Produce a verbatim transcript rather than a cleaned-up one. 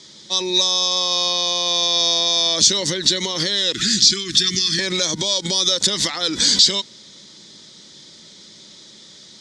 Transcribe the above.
الله، شوف الجماهير، شوف جماهير الأحباب ماذا تفعل، شوف